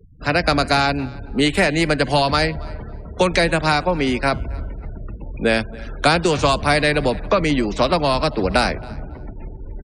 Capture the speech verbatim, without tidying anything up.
คณะกรรมการมีแค่นี้มันจะพอไหมกลไกสภาก็มีครับนะการตรวจสอบภายในระบบก็มีอยู่สตงก็ตรวจได้